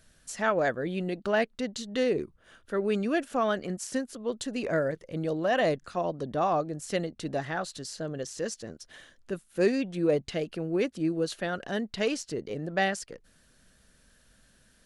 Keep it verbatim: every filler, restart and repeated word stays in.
however, you neglected to do. For when you had fallen insensible to the earth, and Yoletta had called the dog and sent it to the house to summon assistance, the food you had taken with you was found untasted in the basket.